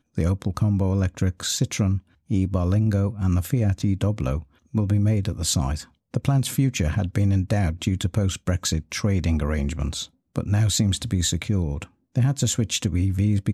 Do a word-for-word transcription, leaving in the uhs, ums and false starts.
the Opel Combo Electric, Citroën e-Berlingo and the Fiat e-Doblo will be made at the site. The plant's future had been in doubt due to post-Brexit trading arrangements, but now seems to be secured. They had to switch to E Vs